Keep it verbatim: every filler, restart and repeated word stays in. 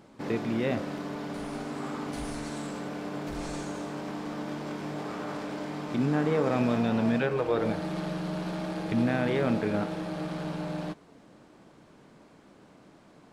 தெரியலையே. பின்னாடியே வராம பாருங்க, அந்த மிரரில் பாருங்க, பின்னாடியே வந்துட்டுருக்கான்.